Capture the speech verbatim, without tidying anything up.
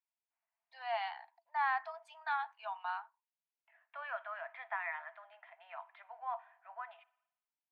对，那东京呢？有吗？都有都有，这当然了，东京肯定有。只不过如果你